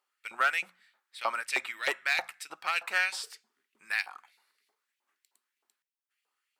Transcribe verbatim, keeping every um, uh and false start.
been running, so I'm going to take you right back to the podcast now.